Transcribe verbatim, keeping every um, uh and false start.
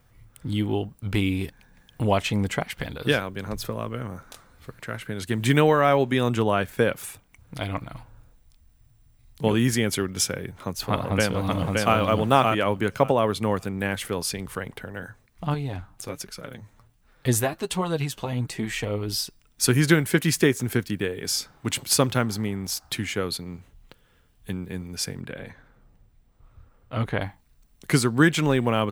You will be watching the Trash Pandas. Yeah, I'll be in Huntsville, Alabama for a Trash Pandas game. Do you know where I will be on July fifth? I don't know. Well, the easy answer would be to say Huntsville, Huntsville, Alabama. Huntsville, Huntsville, I, I will not be. I will be a couple hours north in Nashville seeing Frank Turner. Oh, yeah. So that's exciting. Is that the tour that he's playing two shows? So he's doing fifty states in fifty days, which sometimes means two shows in in, in the same day. Okay. Because originally when I was